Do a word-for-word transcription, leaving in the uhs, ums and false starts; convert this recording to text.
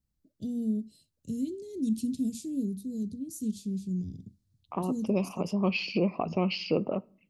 哦，诶，那你平常是有做东西吃是吗？啊，做东对，好西。像是，好像是的。